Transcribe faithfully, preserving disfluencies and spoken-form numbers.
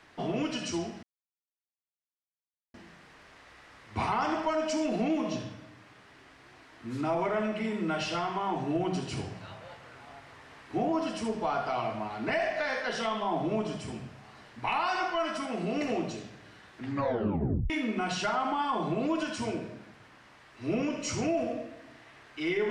હું જ છું, ભાન પણ છું હું જ, નવરંગી નશામાં હું જ છું, હું જ છું પાતાળમાં ને કહેકશામાં હું જ છું, ભાન પણ છું હું જ, નશામાં હું જ છું, હું છું એવા